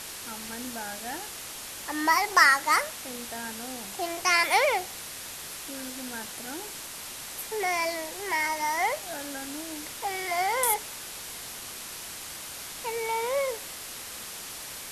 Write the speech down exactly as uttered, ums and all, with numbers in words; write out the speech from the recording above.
అమ్మని బాగా అమ్మని బాగా తింటాను తింటాను నీకు మాత్రం వెళ్ళను